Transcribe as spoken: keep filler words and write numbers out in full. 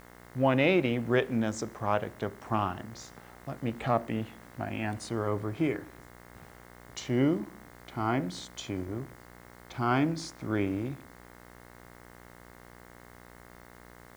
one eighty written as a product of primes. Let me copy my answer over here. two times two times three